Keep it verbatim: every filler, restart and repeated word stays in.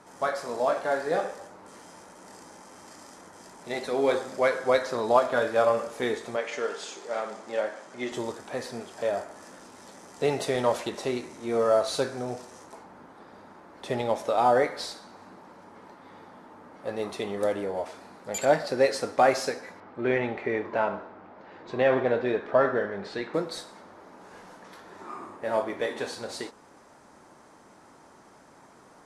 Wait till the light goes out. You need to always wait wait till the light goes out on it first to make sure it's um, you know, used all the capacitance power. Then turn off your T your uh, signal, turning off the R X, and then turn your radio off. Okay, so that's the basic learning curve done. So now we're going to do the programming sequence, and I'll be back just in a sec.